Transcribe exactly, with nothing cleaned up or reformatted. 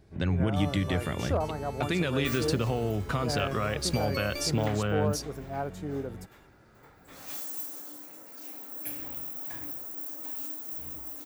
then what do you do differently? Sure, like I think that leads us to the whole concept, right? Small bets, small wins. With an attitude of